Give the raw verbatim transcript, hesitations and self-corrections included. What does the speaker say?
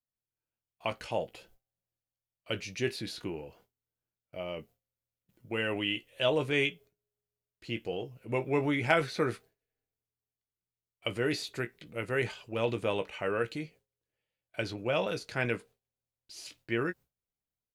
a cult, a jiu-jitsu school, uh, where we elevate people, where we have sort of a very strict, a very well-developed hierarchy, as well as kind of spirit